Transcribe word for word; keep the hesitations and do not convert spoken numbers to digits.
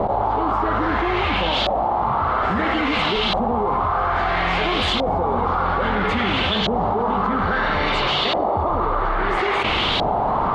Instead, he was going for making his way to the ring. So swiftly, weighing two hundred forty-two pounds, and total six.